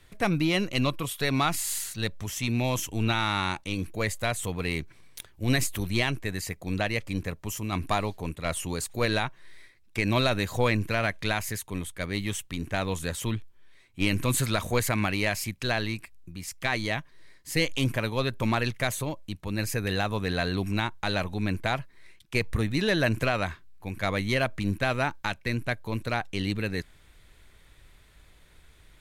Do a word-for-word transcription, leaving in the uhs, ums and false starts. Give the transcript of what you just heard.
También en otros temas le pusimos una encuesta sobre una estudiante de secundaria que interpuso un amparo contra su escuela, que no la dejó entrar a clases con los cabellos pintados de azul. Y entonces la jueza María Citlali Vizcaya se encargó de tomar el caso y ponerse del lado de la alumna al argumentar que prohibirle la entrada con cabellera pintada atenta contra el libre de